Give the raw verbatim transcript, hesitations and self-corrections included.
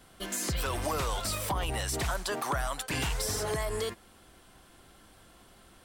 The world's finest underground beats. Blended.